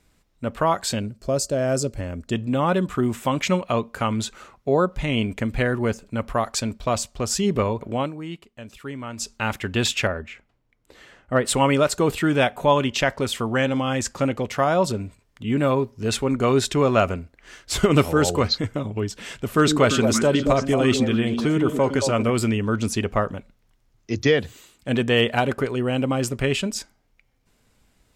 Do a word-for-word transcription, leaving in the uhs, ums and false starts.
Naproxen plus diazepam did not improve functional outcomes or pain compared with naproxen plus placebo one week and three months after discharge. All right, Swami, let's go through that quality checklist for randomized clinical trials, and you know this one goes to eleven. So the first question, always the first question: the study population, did it include or focus on those in the emergency department? It did. And did they adequately randomize the patients?